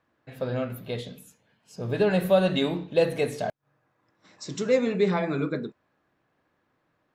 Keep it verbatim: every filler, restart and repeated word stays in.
for the notifications. So without any further ado, let's get started. So today we'll be having a look at the